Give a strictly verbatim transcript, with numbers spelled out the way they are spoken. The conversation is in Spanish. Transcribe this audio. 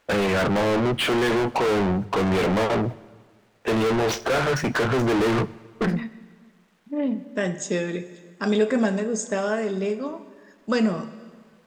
eh, armaba mucho Lego con, con mi hermano. Teníamos cajas y cajas de Lego. Tan chévere. A mí lo que más me gustaba del Lego, bueno,